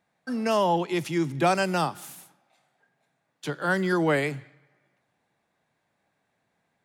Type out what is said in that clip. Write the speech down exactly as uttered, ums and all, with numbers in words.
Know if you've done enough to earn your way